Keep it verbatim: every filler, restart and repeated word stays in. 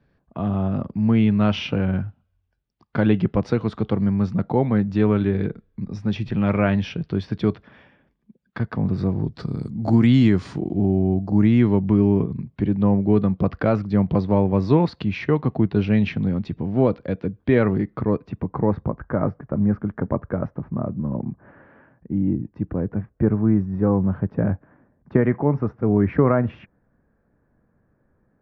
А, мы и наши коллеги по цеху, с которыми мы знакомы, делали значительно раньше. То есть эти вот, как его зовут, Гуриев. У Гуриева был перед Новым годом подкаст, где он позвал Вазовский, еще какую-то женщину, и он типа, вот, это первый кро- типа кросс-подкаст, там несколько подкастов на одном. И типа это впервые сделано, хотя Теорикон с СТО еще раньше.